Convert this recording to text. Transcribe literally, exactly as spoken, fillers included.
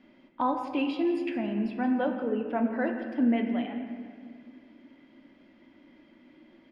All stations' trains run locally from Perth to Midland.